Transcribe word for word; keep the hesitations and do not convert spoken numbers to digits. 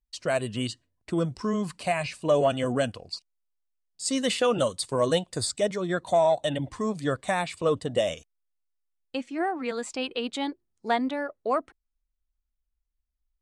strategies to improve cash flow on your rentals. See the show notes for a link to schedule your call and improve your cash flow today. If you're a real estate agent, lender, or